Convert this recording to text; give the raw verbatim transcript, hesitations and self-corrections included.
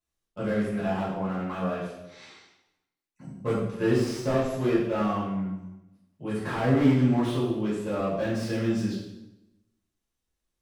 of everything that I have going on in my life. But this stuff with um with Kyrie, even more so with uh, Ben Simmons, is